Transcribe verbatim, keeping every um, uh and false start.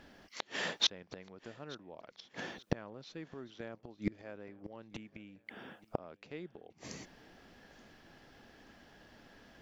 Same thing with one hundred watts. Now, let's say, for example, you had a one D B uh, cable.